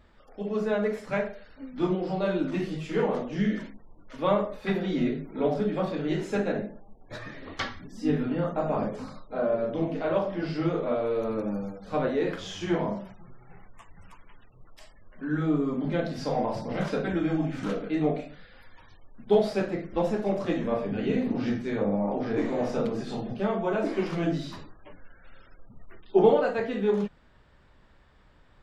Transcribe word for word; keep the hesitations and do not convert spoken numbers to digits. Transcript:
Proposer un extrait de mon journal d'écriture du vingt février, l'entrée du vingt février de cette année, si elle veut bien apparaître. Euh, donc, alors que je euh, travaillais sur le bouquin qui sort en mars prochain, qui s'appelle Le verrou du fleuve. Et donc, dans cette, dans cette entrée du vingt février, où j'étais, euh, où j'avais commencé à bosser sur le bouquin, voilà ce que je me dis. Au moment d'attaquer le verrou du